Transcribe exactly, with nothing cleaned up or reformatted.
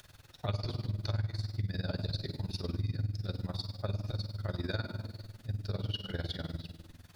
Altos puntajes y medallas que consolidan la más alta calidad en todas sus creaciones.